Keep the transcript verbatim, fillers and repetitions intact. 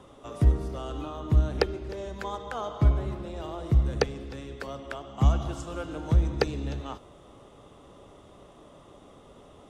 आज सुरन मोहिदीन